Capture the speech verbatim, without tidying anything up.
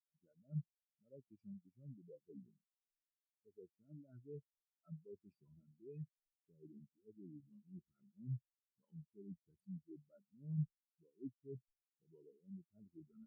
کردم مرا کشان کشان به داخل نمود. پس از چند لحظه عباس شاهنده صاحب امتیاز روزنامه فرمان و عنصر کثیف و بدنام وارد شد و با بیان تلخ و